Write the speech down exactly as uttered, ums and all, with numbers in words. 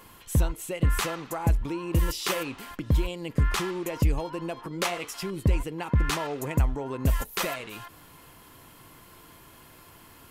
Sunset and sunrise bleed in the shade. Begin and conclude as you're holding up chromatics. Tuesdays are not the mo, and I'm rolling up a fatty.